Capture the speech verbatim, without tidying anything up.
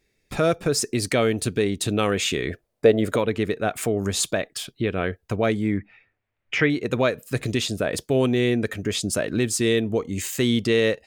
purpose is going to be to nourish you, then you've got to give it that full respect. You know, the way you treat it, the way the conditions that it's born in, the conditions that it lives in, what you feed it,